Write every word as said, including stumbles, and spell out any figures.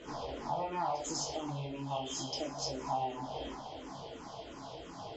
I don't know, it's just funny, I mean, like, in terms of, um,